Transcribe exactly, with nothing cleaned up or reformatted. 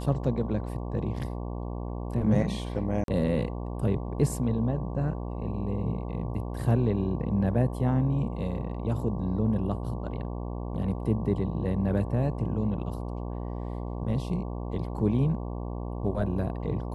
شرط اجيب لك في التاريخ. تمام. ماشي تمام. آه طيب اسم المادة اللي بتخلي النبات يعني آه ياخد اللون الأخضر، يعني يعني بتدي للنباتات اللون الأخضر. ماشي. الكولين ولا